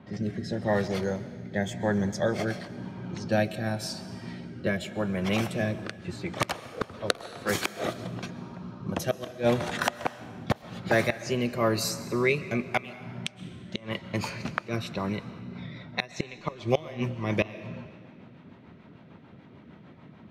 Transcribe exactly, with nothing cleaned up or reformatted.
Disney Pixar Cars logo, Dashboardman's artwork, this die cast, Dashboardman name tag, just a oh, right. Mattel logo, back at Scenic Cars three, I mean, damn it, gosh darn it, at Scenic Cars one, my bad.